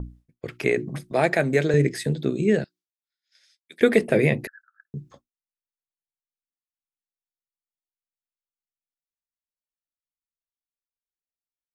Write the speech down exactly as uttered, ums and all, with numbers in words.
porque va a cambiar la dirección de tu vida. Yo creo que está bien.